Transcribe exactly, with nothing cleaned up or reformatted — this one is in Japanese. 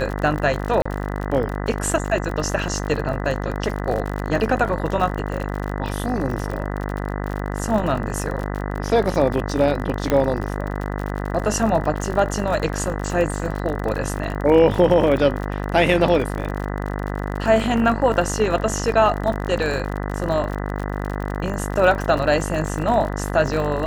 団体と、はい、エクササイズとして走ってる団体と結構やり方が異なってて。あ、そうなんですか。そうなんですよ。さやかさんはどちら、どっち側なんですか？私はもうバチバチのエクササイズ方向ですね。おお、じゃあ大変な方ですね。大変な方だし、私が持ってるそのインストラクターのライセンスのスタジオは